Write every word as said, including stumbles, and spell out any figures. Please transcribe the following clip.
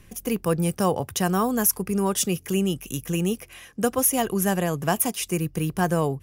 tri podnetov občanov na skupinu očných kliník i kliník doposiaľ uzavrel dvadsaťštyri prípadov.